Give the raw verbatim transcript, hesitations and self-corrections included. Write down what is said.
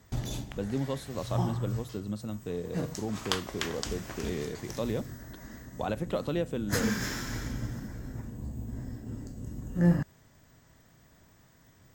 بس دي متوسط الاسعار بالنسبه للهوستلز مثلا في في روم في في, في, في, في ايطاليا. وعلى فكره ايطاليا في ال